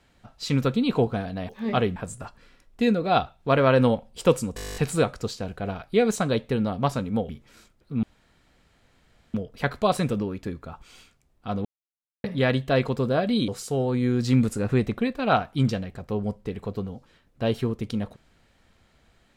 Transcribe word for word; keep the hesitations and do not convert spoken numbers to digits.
死ぬ時に後悔はない、はい、ある意味はずだっていうのが我々の一つの哲学としてあるから、岩渕さんが言ってるのはまさにもうもう ひゃくパーセント 同意というか、あのやりたいことであり、そういう人物が増えてくれたらいいんじゃないかと思っていることの代表的な